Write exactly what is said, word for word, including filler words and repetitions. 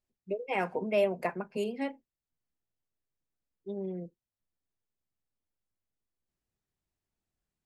Đứa nào cũng đeo một cặp mắt kiếng hết. Ừ.